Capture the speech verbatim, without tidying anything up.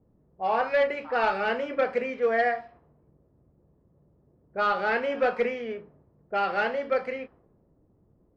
already कागानी बकरी जो है, कागानी बकरी कागानी बकरी